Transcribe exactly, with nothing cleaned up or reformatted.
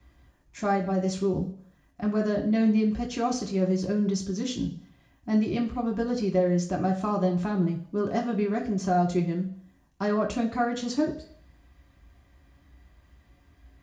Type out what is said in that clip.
tried by this rule, and whether, knowing the impetuosity of his own disposition, and the improbability there is that my father and family will ever be reconciled to him, I ought to encourage his hopes?